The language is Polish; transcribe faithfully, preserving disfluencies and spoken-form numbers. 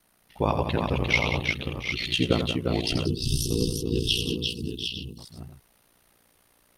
Kła okiem do rożowych i chciwe płuca z powietrza.